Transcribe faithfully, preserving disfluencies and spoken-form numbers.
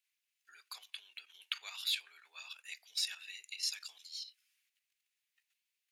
Le canton de Montoire-sur-le-Loir est conservé et s'agrandit.